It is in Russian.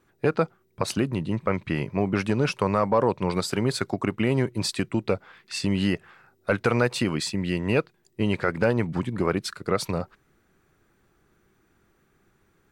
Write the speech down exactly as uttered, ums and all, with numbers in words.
Это последний день Помпеи. Мы убеждены, что наоборот, нужно стремиться к укреплению института семьи. Альтернативы семье нет и никогда не будет, говорится как раз на